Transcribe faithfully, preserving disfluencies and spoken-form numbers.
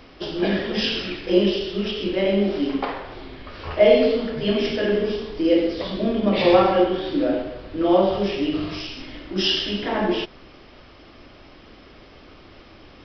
muitos em Jesus tiverem morrido. Eis o que temos para vos dizer, segundo uma palavra do Senhor, nós os vivos, os que ficarmos